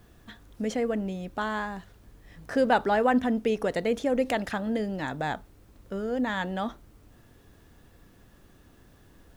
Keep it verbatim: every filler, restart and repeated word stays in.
ไม่ใช่วันนี้ป้าคือแบบร้อยวันพันปีกว่าจะได้เที่ยวด้วยกันครั้งหนึ่งอ่ะแบบเออนานเนาะ